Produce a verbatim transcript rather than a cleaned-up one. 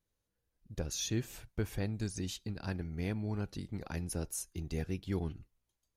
Das Schiff befände sich in einem mehrmonatigen Einsatz in der Region.